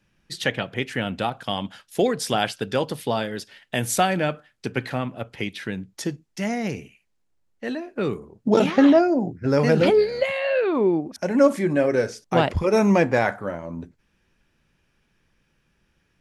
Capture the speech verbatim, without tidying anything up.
check out patreon.com forward slash the Delta Flyers and sign up to become a patron today. Hello. Well, yeah. hello. Hello, hello. Hello. I don't know if you noticed, what? I put on my background